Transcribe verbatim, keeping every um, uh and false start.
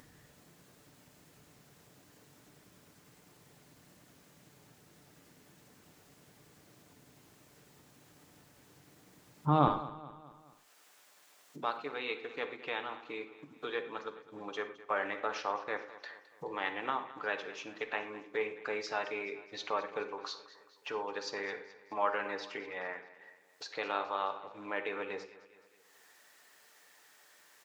हाँ। बाकी वही है, क्योंकि अभी क्या है ना कि तुझे मतलब मुझे पढ़ने का शौक है, तो मैंने ना ग्रेजुएशन के टाइम पे कई सारी हिस्टोरिकल बुक्स, जो जैसे मॉडर्न हिस्ट्री है, उसके अलावा मेडिवल